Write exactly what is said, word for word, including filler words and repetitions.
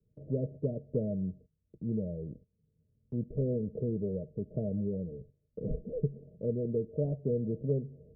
Just got done, you know, repairing cable up for Time Warner. And then the clock then just went,